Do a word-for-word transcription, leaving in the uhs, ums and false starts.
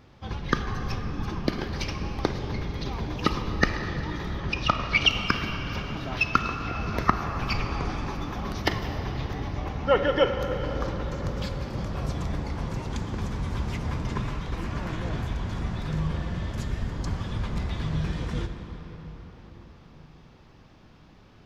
Good, good, good.